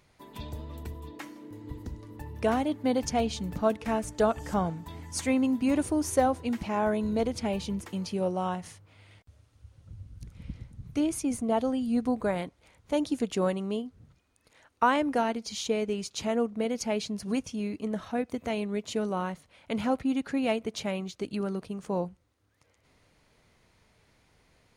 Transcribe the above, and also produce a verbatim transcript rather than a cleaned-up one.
guided meditation podcast dot com, streaming beautiful self-empowering meditations into your life. This is Natalie Ubel-Grant. Thank you for joining me. I am guided to share these channeled meditations with you in the hope that they enrich your life and help you to create the change that you are looking for.